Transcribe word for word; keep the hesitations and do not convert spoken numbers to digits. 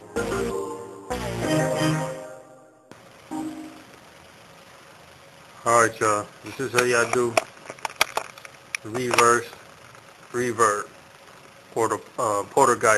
Alright y'all, this is how y'all do reverse reverb Porter, uh, Porter Guy.